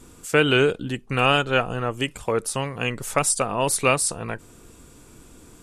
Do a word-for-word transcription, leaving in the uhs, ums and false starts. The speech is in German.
Fälle liegt nahe einer Wegkreuzung ein gefasster Auslass einer